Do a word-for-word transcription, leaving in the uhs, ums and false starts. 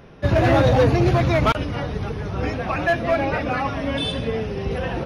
పండేసుకొని